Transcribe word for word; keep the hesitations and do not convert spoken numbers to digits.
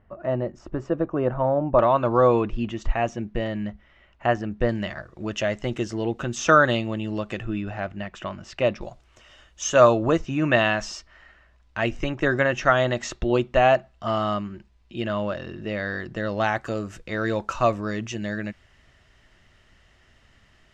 and it's specifically at home, but on the road he just hasn't been hasn't been there, which I think is a little concerning when you look at who you have next on the schedule. So with UMass, I think they're going to try and exploit that, um, you know, their their lack of aerial coverage, and they're going to